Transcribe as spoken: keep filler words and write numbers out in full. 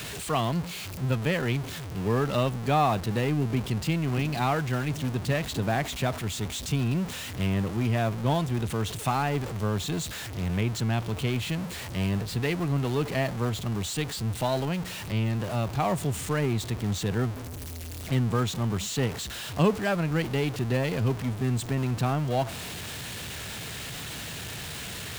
from the very Word of God. Today we'll be continuing our journey through the text of Acts chapter sixteen, and we have gone through the first five verses and made some application, and today we're going to look at verse number six and following, and a powerful phrase to consider in verse number six. I hope you're having a great day today. I hope you've been spending time walking